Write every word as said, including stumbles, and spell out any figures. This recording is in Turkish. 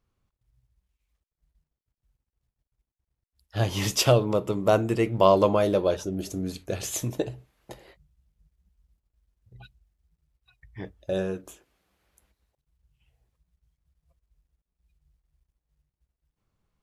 Hayır çalmadım. Ben direkt bağlamayla başlamıştım müzik dersinde. Evet.